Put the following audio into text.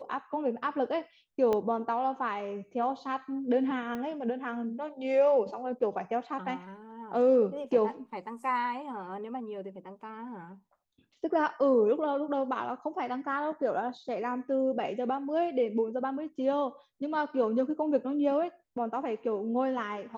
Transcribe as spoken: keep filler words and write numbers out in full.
áp công việc áp lực ấy, kiểu bọn tao là phải theo sát đơn hàng ấy, mà đơn hàng nó nhiều, xong rồi kiểu phải theo sát ấy. À, ừ thế thì kiểu phải, tăng, phải tăng ca ấy hả? Nếu mà nhiều thì phải tăng ca hả? Tức là ừ lúc đầu lúc đầu bảo là không phải tăng ca đâu, kiểu là sẽ làm từ bảy giờ ba mươi đến bốn giờ ba mươi chiều, nhưng mà kiểu nhiều khi công việc nó nhiều ấy, bọn tao phải kiểu ngồi lại